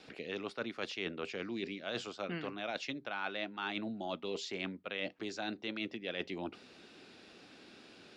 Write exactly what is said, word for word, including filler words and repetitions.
perché lo sta rifacendo, cioè lui ri- adesso sarà, mm. tornerà centrale, ma in un modo sempre pesantemente dialettico.